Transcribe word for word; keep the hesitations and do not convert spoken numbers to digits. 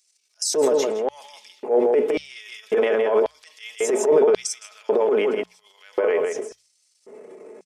assumerci nuovi compiti, ottenere nuove competenze come previsto dal politica.